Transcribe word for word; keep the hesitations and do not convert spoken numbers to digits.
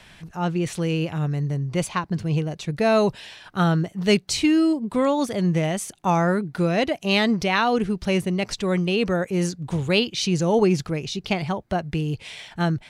obviously, um, and then this happens when he lets her go. Um, the two girls in this are good. Ann Dowd, who plays the next door neighbor, is great. She's always great. She can't help but be. Um,